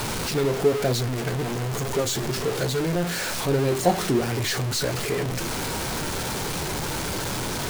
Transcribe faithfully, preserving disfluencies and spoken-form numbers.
és nem a kórtárzenére gondolunk, a klasszikus kórtárzenére, hanem egy aktuális hangszerként.